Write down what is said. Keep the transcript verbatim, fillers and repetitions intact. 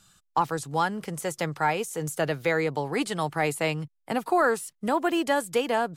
offers one consistent price instead of variable regional pricing, and of course, nobody does data